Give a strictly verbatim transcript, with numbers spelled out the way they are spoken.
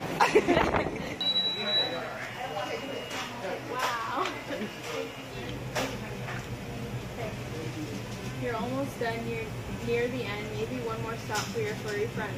Wow. You're almost done. You're near the end. Maybe one more stop for your furry friend.